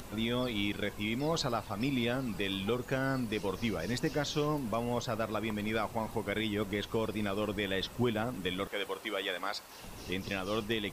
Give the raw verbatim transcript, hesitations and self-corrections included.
Y recibimos a la familia del Lorca Deportiva. En este caso vamos a dar la bienvenida a Juanjo Carrillo, que es coordinador de la escuela del Lorca Deportiva y además entrenador del